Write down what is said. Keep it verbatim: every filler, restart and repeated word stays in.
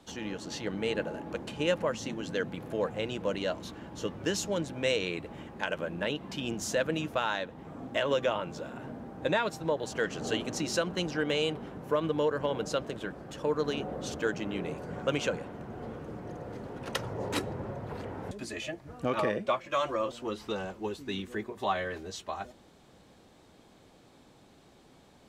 Studios to see are made out of that, but K F R C was there before anybody else. So this one's made out of a nineteen seventy-five Eleganza. And now it's the Mobil Sturgeon, so you can see some things remain from the motorhome and some things are totally Sturgeon unique. Let me show you. Position. Okay. Um, Doctor Don Rose was the was the frequent flyer in this spot.